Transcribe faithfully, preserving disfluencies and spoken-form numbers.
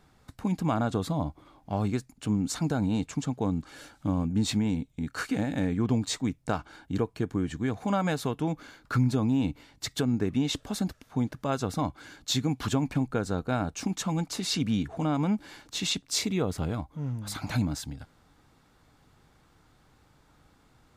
포인트 많아져서 어, 이게 좀 상당히 충청권 어, 민심이 크게 요동치고 있다. 이렇게 보여지고요. 호남에서도 긍정이 직전 대비 십 퍼센트포인트 빠져서 지금 부정평가자가 충청은 칠십이, 호남은 칠십칠이어서요. 음. 상당히 많습니다.